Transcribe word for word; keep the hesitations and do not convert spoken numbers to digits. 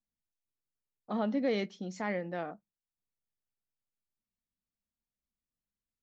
哦，这个也挺吓人的。